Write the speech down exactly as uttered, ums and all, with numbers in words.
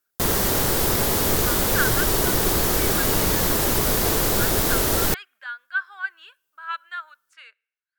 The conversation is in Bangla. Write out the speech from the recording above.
সাম্প্রদায়িক দাঙ্গা হওয়া নিয়ে ভাবনা হচ্ছে।